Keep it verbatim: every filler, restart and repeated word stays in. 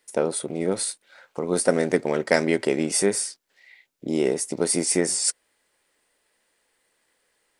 Estados Unidos, por justamente como el cambio que dices. Y este, pues sí, sí es